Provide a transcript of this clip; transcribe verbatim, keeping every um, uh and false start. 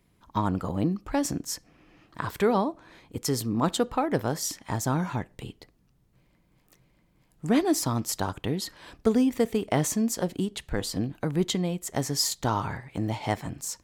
ongoing presence. After all, it's as much a part of us as our heartbeat. Renaissance doctors believe that the essence of each person originates as a star in the heavens.